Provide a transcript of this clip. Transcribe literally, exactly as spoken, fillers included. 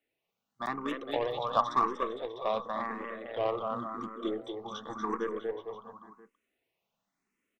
Man with orange jumpsuit and girl with big gates loaded.